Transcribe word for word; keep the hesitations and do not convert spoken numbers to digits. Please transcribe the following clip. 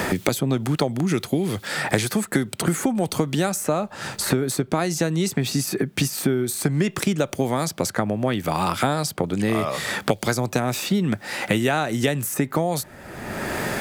passion de bout en bout, je trouve. Et je trouve que Truffaut montre bien ça, ce, ce parisianisme et puis, puis ce, ce mépris de la province, parce qu'à un moment, il va à Reims pour donner, ah. pour présenter un film. Et il y a, il y a une séquence